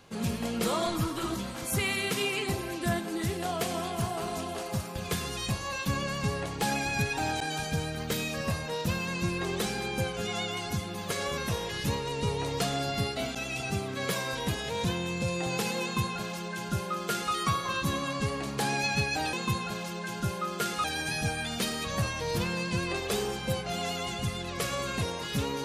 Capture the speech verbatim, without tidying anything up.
Doldu senin dönmüyor.